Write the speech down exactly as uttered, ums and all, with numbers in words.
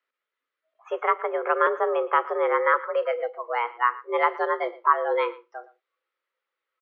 Si tratta di un romanzo ambientato nella Napoli del dopoguerra, nella zona del Pallonetto.